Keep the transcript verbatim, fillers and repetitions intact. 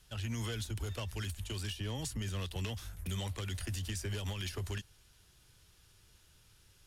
L'énergie nouvelle se prépare pour les futures échéances, mais en attendant, ne manque pas de critiquer sévèrement les choix politiques.